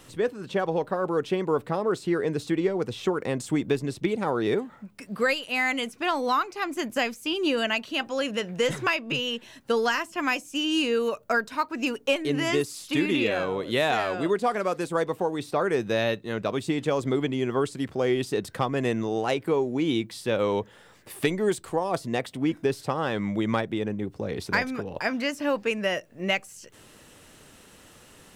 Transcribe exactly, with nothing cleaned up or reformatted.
Smith of the Chapel Hill Carrboro Chamber of Commerce here in the studio with a short and sweet business beat. How are you? G- great, Aaron. It's been a long time since I've seen you, and I can't believe that this might be the last time I see you or talk with you in, in this, this studio. studio. Yeah, so. We were talking about this right before we started, that you know W C H L is moving to University Place. It's coming in like a week, so fingers crossed next week this time we might be in a new place. So that's I'm, cool. I'm just hoping that next